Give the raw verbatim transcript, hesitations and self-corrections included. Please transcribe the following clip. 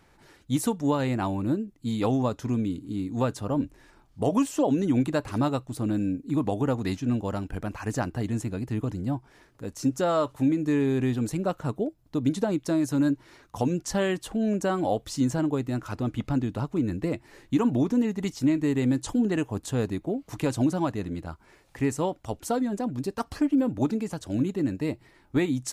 이솝 우화에 나오는 이 여우와 두루미 이 우화처럼 먹을 수 없는 용기다 담아갖고서는 이걸 먹으라고 내주는 거랑 별반 다르지 않다 이런 생각이 들거든요. 그러니까 진짜 국민들을 좀 생각하고 또 민주당 입장에서는 검찰총장 없이 인사하는 거에 대한 과도한 비판들도 하고 있는데 이런 모든 일들이 진행되려면 청문회를 거쳐야 되고 국회가 정상화돼야 됩니다. 그래서 법사위원장 문제 딱 풀리면 모든 게 다 정리되는데 왜